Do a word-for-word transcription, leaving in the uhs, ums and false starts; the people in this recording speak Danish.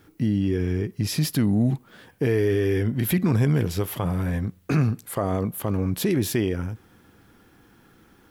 i, øh, i sidste uge. Øh, vi fik nogle henvendelser fra, øh, fra, fra nogle tv-seere,